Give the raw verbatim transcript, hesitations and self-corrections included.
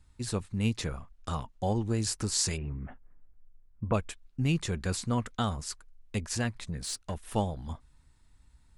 laws of nature are always the same. But nature does not ask exactness of form.